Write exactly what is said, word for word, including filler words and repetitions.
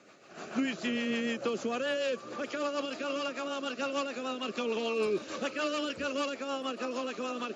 Luisito Suárez acaba de marcar el gol, acaba de marcar el gol, acaba de marcar el gol, acaba de marcar el gol, acaba de marcar el gol, acaba de marcar